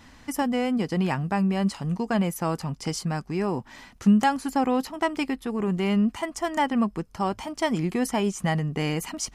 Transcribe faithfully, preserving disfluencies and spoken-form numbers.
에서는 여전히 양방면 전 구간에서 정체 심하고요. 분당 수서로 청담대교 쪽으로는 탄천 나들목부터 탄천 일 교 사이 지나는데 삼십